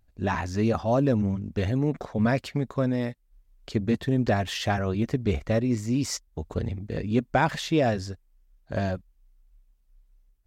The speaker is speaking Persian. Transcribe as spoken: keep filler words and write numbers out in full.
لحظه حالمون به همون کمک میکنه که بتونیم در شرایط بهتری زیست بکنیم. یه بخشی از